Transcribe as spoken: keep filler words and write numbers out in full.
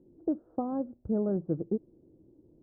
The five pillars of